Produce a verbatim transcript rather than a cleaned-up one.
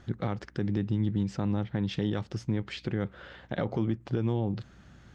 Artık tabii dediğin gibi insanlar hani şey yaftasını yapıştırıyor. E, okul bitti de ne oldu?